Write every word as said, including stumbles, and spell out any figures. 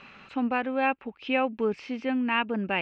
सम्बारुआ फुख्रियाव बोरसिजों ना बोनबाय।